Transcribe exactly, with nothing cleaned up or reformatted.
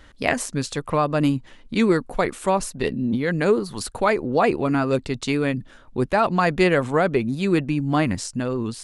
Yes, Mister Clawbunny, you were quite frostbitten. Your nose was quite white when I looked at you, and without my bit of rubbing, you would be minus nose.